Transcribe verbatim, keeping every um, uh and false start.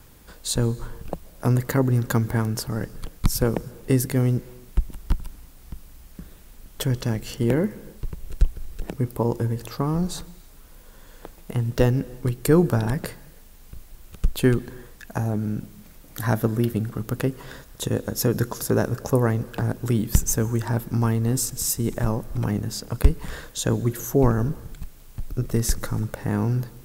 So on the carbonyl compound, sorry, so it's going to attack here, repel electrons, and then we go back to um, have a leaving group, okay? To, so, the, so that the chlorine uh, leaves. So we have minus Cl minus, okay? So we form this compound